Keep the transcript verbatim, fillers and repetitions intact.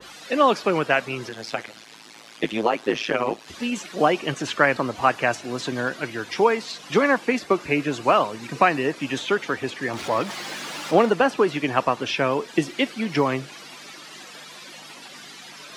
And I'll explain what that means in a second. If you like this show, please like and subscribe on the podcast listener of your choice. Join our Facebook page as well. You can find it if you just search for History Unplugged. And one of the best ways you can help out the show is if you join